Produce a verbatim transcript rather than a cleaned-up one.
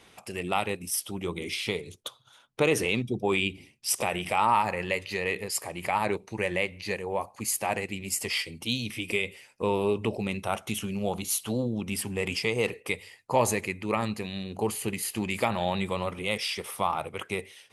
parte dell'area di studio che hai scelto. Per esempio, puoi scaricare, leggere, eh, scaricare oppure leggere o acquistare riviste scientifiche, o documentarti sui nuovi studi, sulle ricerche, cose che durante un corso di studi canonico non riesci a fare perché